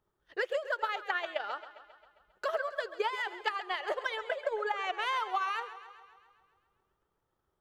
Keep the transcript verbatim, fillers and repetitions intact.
แล้วคิดสบายใจเหรอก็รู้สึกแย่เหมือนกันน่ะแล้วทำไมมันไม่ดูแลแม่วะ